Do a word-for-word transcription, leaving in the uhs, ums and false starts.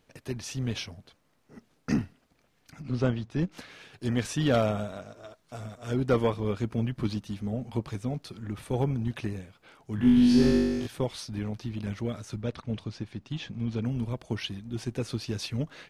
est-elle si méchante? Nos invités, et merci à, à, à eux d'avoir répondu positivement, représentent le Forum nucléaire. Au lieu d'user les forces des gentils villageois à se battre contre ces fétiches, nous allons nous rapprocher de cette association